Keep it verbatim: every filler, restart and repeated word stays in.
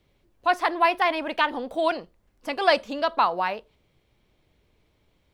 เพราะฉันไว้ใจในบริการของคุณฉันก็เลยทิ้งกระเป๋าไว้